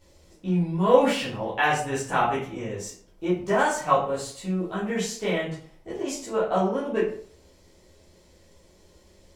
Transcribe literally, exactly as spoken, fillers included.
Emotional as this topic is, it does help us to understand, at least to a, a little bit